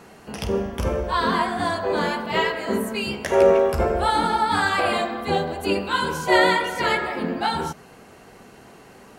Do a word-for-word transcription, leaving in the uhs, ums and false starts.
I love my fabulous feet. Oh, I am filled with devotion. Shine in motion.